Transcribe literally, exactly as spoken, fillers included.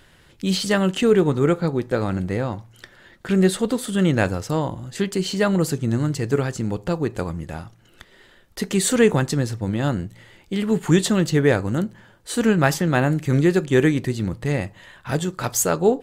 이 시장을 키우려고 노력하고 있다고 하는데요. 그런데 소득 수준이 낮아서 실제 시장으로서 기능은 제대로 하지 못하고 있다고 합니다. 특히 술의 관점에서 보면 일부 부유층을 제외하고는 술을 마실 만한 경제적 여력이 되지 못해 아주 값싸고